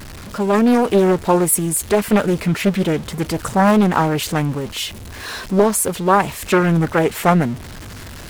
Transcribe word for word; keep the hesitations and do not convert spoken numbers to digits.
Colonial-era policies definitely contributed to the decline in Irish language, loss of life during the Great Famine,